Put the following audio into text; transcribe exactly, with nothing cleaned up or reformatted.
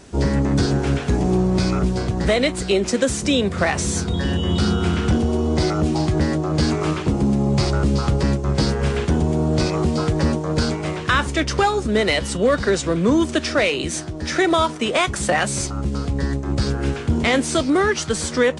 Then it's into the steam press. After twelve minutes, workers remove the trays, trim off the excess, and submerge the strips